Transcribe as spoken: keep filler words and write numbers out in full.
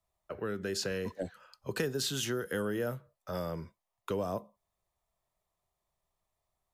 where they say, okay, okay this is your area. Um, go out.